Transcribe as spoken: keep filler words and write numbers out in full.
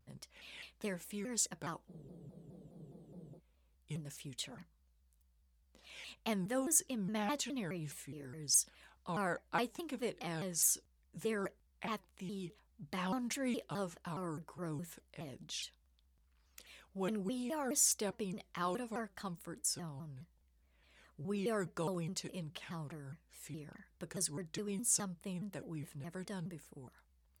their fears about in the future. And those imaginary fears are, I think of it as they're at the boundary of our growth edge. When we are stepping out of our comfort zone, we are going to encounter fear because we're doing something that we've never done before.